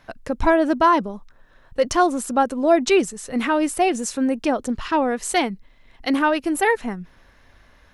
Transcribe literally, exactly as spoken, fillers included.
a part of the Bible that tells us about the Lord Jesus and how he saves us from the guilt and power of sin and how we can serve him.